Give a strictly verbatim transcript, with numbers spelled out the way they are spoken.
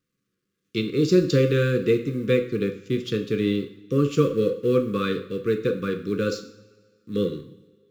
In ancient China, dating back to the fifth century, pawn shops were owned by operated by Buddhist monks.